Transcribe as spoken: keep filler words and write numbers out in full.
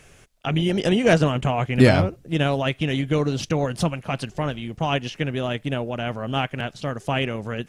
I mean, I mean, you guys know what I'm talking about. Yeah. You know, like, you know, you go to the store and someone cuts in front of you, you're probably just going to be like, you know, whatever. I'm not going to have to start a fight over it.